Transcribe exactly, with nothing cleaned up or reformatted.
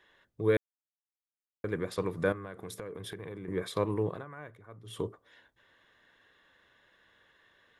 اللي بيحصل له في دمك ومستوى الانسولين اللي بيحصل له، انا معاك لحد الصبح.